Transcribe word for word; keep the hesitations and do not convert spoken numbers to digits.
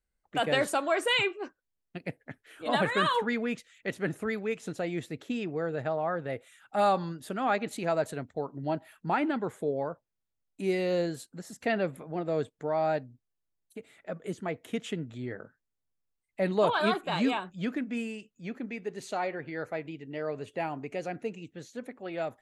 Because... But they're somewhere safe. You oh, it's know. been three weeks. It's been three weeks since I used the key. Where the hell are they? Um, so no, I can see how that's an important one. My number four is, this is kind of one of those broad, it's my kitchen gear. And look, oh, I like that, you, yeah. you can be, you can be the decider here if I need to narrow this down, because I'm thinking specifically of